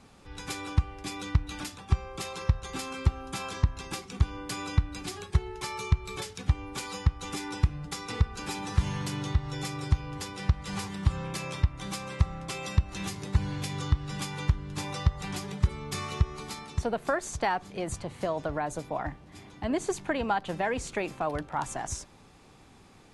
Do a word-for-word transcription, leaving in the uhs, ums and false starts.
So the first step is to fill the reservoir. And this is pretty much a very straightforward process.